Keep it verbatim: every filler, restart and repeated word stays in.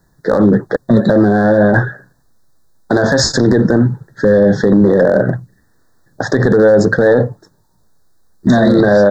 اقول لك انا انا فاشل جدا في في اني افتكر ذكريات. يعني